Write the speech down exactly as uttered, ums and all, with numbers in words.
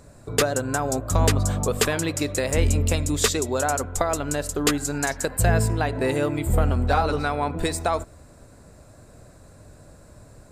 Better now on commas, but family get the hate and can't do shit without a problem. That's the reason I could tie some like they held me from them dollars. Now I'm pissed off.